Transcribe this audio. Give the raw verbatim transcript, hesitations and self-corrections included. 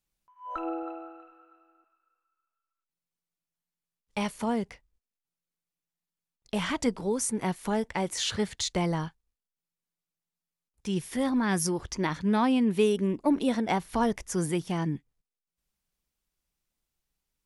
Erfolg. Er hatte großen Erfolg als Schriftsteller. Die Firma sucht nach neuen Wegen, um ihren Erfolg zu sichern.